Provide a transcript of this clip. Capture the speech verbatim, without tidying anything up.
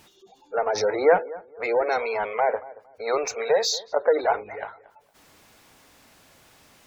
La majoria viuen a Myanmar i uns milers a Tailàndia.